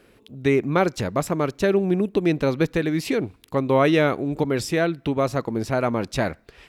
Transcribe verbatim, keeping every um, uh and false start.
de marcha. Vas a marchar un minuto mientras ves televisión. Cuando haya un comercial, tú vas a comenzar a marchar.